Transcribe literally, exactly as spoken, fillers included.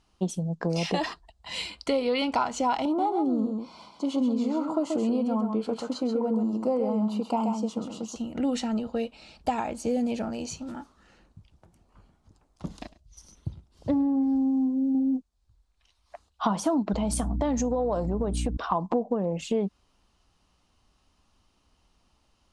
类型的歌，对对，有点搞笑。哎，那你就是你是会属于那种，比如说出去，如果你一个人去干一些什么事情，路上你会戴耳机的那种类型吗？嗯，好像不太像。但如果我如果去跑步或者是